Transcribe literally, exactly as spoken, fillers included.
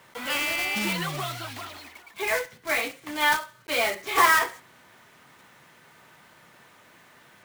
Hairspray smells fantastic.